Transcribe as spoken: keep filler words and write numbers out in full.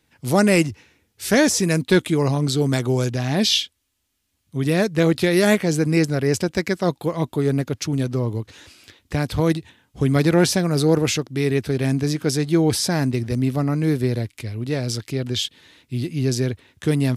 van egy felszínen tök jól hangzó megoldás, ugye, de hogyha elkezded nézni a részleteket, akkor, akkor jönnek a csúnya dolgok. Tehát, hogy, hogy Magyarországon az orvosok bérét, hogy rendezik, az egy jó szándék, de mi van a nővérekkel? Ugye ez a kérdés így, így azért könnyen